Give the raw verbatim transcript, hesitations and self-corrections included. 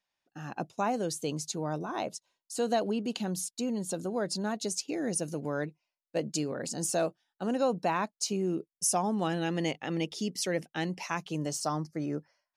uh, apply those things to our lives so that we become students of the word, so not just hearers of the word, but doers. And so I'm going to go back to Psalm one, and I'm going to I'm going to keep sort of unpacking this psalm for you